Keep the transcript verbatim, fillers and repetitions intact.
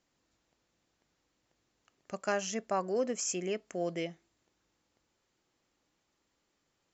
покажи погоду в селе поды